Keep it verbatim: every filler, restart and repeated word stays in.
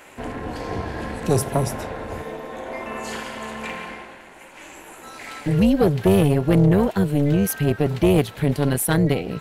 Just passed. We were there when no other newspaper dared print on a Sunday.